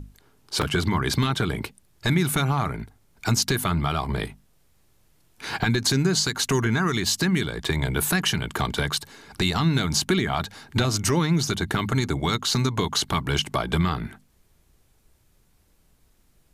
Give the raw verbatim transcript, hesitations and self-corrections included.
such as Maurice Maeterlinck, Emile Verhaeren, and Stéphane Mallarmé. And it's in this extraordinarily stimulating and affectionate context the unknown Spilliard does drawings that accompany the works and the books published by de Man.